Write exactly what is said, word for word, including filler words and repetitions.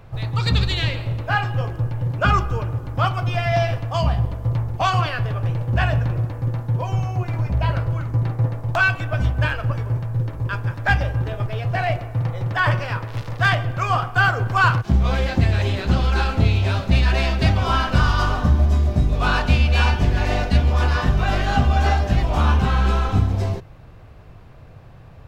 Toki toki tiedä. Naruttuoli. Naruttuoli. Palko tiedä. Hoja. Hoja te pakai. Tänne te. Ui ui tänä ui. Pagi pagi tänä pagi pagi. Akka kake te pakai ja tere. En tähkeä. Tai ruo taru pa. Hoja te ja tora ni ja tina re te moana. Vadina tina re te moana. Hoja te moana.